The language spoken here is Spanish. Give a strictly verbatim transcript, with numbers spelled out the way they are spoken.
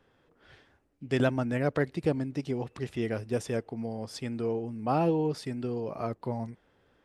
De la manera prácticamente que vos prefieras, ya sea como siendo un mago, siendo ah, con